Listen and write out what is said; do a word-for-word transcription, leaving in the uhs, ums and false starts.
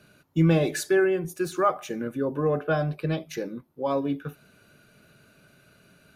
You may experience disruption of your broadband connection while we perform.